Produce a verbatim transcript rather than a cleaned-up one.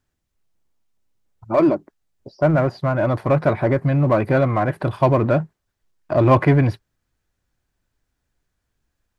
هقول لك، استنى بس اسمعني. انا اتفرجت على حاجات منه بعد كده لما عرفت الخبر ده، اللي هو كيفن